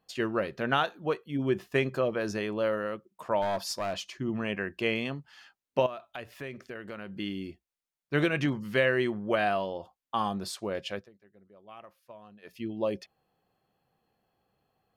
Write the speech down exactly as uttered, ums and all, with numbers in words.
you're right. They're not what you would think of as a Lara Croft slash Tomb Raider game, but I think they're going to be, they're going to do very well on the Switch. I think they're going to be a lot of fun if you liked